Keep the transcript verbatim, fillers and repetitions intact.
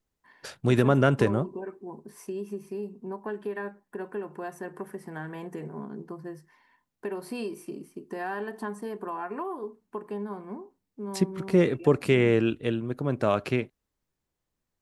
Muy Pues demandante, todo el ¿no? cuerpo, sí, sí, sí, no cualquiera creo que lo puede hacer profesionalmente, ¿no? Entonces, pero sí, sí, si te da la chance de probarlo, ¿por qué no, no? Sí, No, no porque, diría que porque no. él, él me comentaba que